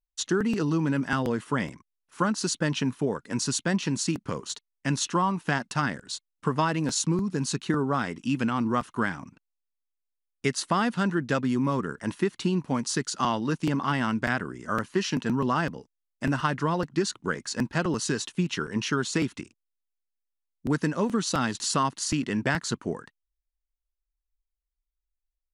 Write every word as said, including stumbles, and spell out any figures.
sturdy aluminum alloy frame, front suspension fork and suspension seat post, and strong fat tires, providing a smooth and secure ride even on rough ground. Its five hundred watt motor and fifteen point six amp hour lithium-ion battery are efficient and reliable, and the hydraulic disc brakes and pedal assist feature ensure safety. With an oversized soft seat and back support,